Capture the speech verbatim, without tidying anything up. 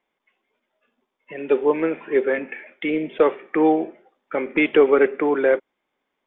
In the women's event, teams of two compete over a two-lap.